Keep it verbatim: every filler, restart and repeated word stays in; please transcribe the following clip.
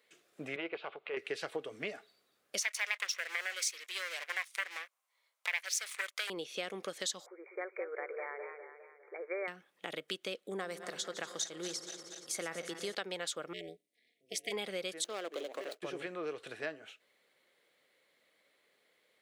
diré que esa, que, que esa foto es mía. Esa charla con su hermano le sirvió de alguna forma para hacerse fuerte e iniciar un proceso judicial que duraría años. La idea, la repite una vez tras otra José Luis, y se la repitió también a su hermano, es tener derecho a lo que le corresponde. Estoy sufriendo desde los trece años.